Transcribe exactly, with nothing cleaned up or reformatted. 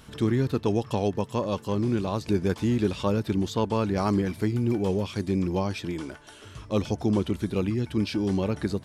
فيكتوريا تتوقع بقاء قانون العزل الذاتي للحالات المصابة لعام ألفين وواحد وعشرين. الحكومة الفيدرالية تنشئ مراكز